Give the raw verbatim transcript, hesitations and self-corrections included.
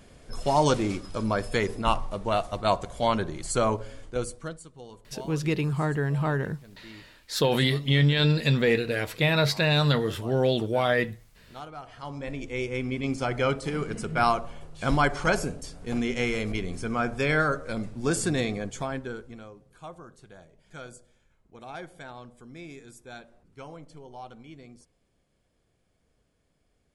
quality of my faith, not about, about the quantity. So those principles of quality, it was getting harder and harder. Soviet Union invaded Afghanistan. There was worldwide. Not about how many A A meetings I go to. It's about, am I present in the A A meetings? Am I there um, listening and trying to, you know, cover today? Because what I've found for me is that going to a lot of meetings